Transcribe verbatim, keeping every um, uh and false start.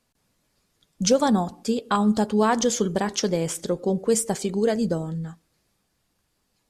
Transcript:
Jovanotti ha un tatuaggio sul braccio destro con questa figura di donna.